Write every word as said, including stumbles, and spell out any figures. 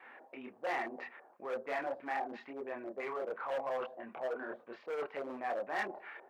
event where Dennis, Matt, and Steven, they were the co-hosts and partners facilitating that event.